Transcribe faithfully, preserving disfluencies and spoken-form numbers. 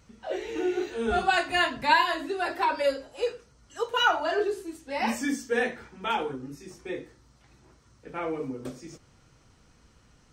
Eu vai gangar, você vai caber. O pau, eu não suspect. Não suspect, não suspect. É para o amor, não suspect.